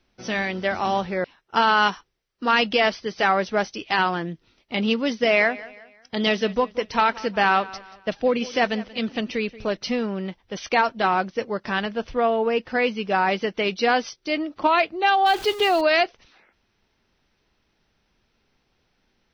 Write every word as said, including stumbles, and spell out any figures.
They're all here. Uh, my guest this hour is Rusty Allen, and he was there, and there's a book that talks about the forty-seventh Infantry Platoon, the scout dogs that were kind of the throwaway crazy guys that they just didn't quite know what to do with.